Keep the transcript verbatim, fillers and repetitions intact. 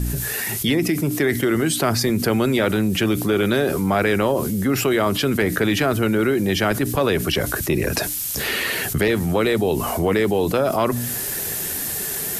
Yeni teknik direktörümüz Tahsin Tam'ın yardımcılıklarını Mareno, Gürsoy Yalçın ve kaleci antrenörü Necati Pala yapacak denildi. Ve voleybol. Voleybolda Avrupa